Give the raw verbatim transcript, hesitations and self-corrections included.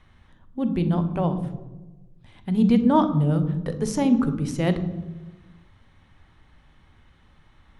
would be knocked off. And he did not know that the same could be said